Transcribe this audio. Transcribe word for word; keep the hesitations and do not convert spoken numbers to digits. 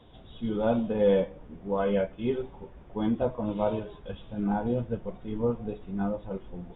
ciudad de Guayaquil cuenta con varios escenarios deportivos destinados al fútbol.